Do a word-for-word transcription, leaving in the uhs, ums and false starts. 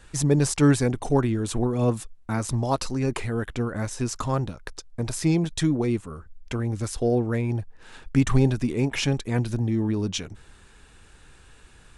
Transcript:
His ministers and courtiers were of as motley a character as his conduct, and seemed to waver, during this whole reign, between the ancient and the new religion.